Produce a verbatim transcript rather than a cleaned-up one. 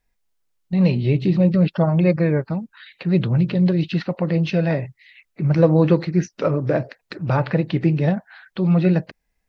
नहीं नहीं, ये चीज मैं एकदम स्ट्रांगली एग्री करता हूँ, क्योंकि धोनी के अंदर इस चीज का पोटेंशियल है कि मतलब वो जो, क्योंकि अ, बात बात करें कीपिंग की ना, तो मुझे लगता